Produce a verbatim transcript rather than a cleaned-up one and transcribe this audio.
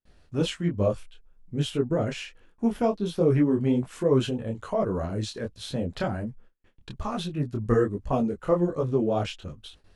Thus rebuffed, Mister Brush, who felt as though he were being frozen and cauterized at the same time, deposited the berg upon the cover of the washtubs.